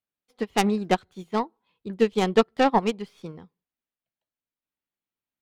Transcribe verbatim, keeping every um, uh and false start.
Modeste famille d'artisans, il devient docteur en médecine.